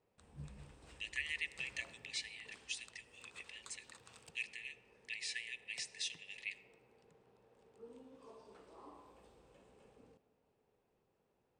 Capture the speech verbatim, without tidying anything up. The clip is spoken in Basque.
Batailaren baitako pasaia erakusten digu epeltzak, hartara, paisaia maiz desolagarria.